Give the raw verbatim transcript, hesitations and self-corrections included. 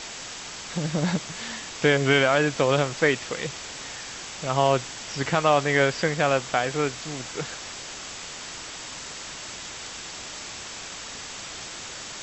对对对，而且走得很费腿，然后只看到那个剩下的白色柱子。